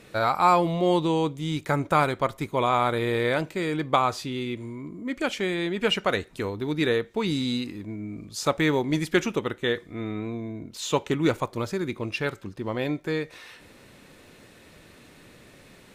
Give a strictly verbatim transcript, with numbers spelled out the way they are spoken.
Ha un modo di cantare particolare, anche le basi mi piace, mi piace parecchio, devo dire. Poi mh, sapevo, mi è dispiaciuto perché mh, so che lui ha fatto una serie di concerti ultimamente